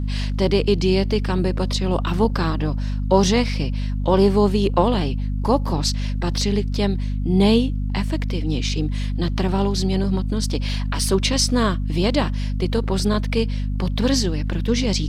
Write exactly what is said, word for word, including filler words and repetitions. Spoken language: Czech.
Tedy i diety, kam by patřilo avokádo, ořechy, olivový olej, kokos, patřily k těm nejefektivnějším na trvalou změnu hmotnosti. A současná věda tyto poznatky potvrzuje, protože říká,